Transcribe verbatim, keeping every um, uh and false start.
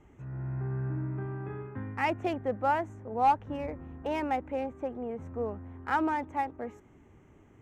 I take the bus, walk here, and my parents take me to school. I'm on time for